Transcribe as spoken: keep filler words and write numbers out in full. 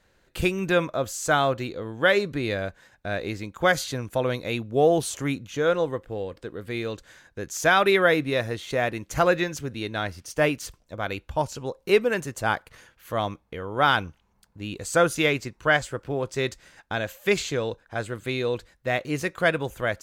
Kingdom of Saudi Arabia uh, is in question following a Wall Street Journal report that revealed that Saudi Arabia has shared intelligence with the United States about a possible imminent attack from Iran. The Associated Press reported an official has revealed there is a credible threat